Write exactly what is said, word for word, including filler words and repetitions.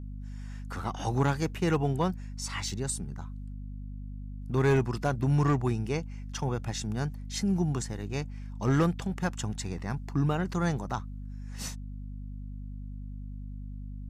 그가 억울하게 피해를 본 건 사실이었습니다. 노래를 부르다 눈물을 보인 게 천구백팔십 년 신군부 세력의 언론 통폐합 정책에 대한 불만을 드러낸 거다.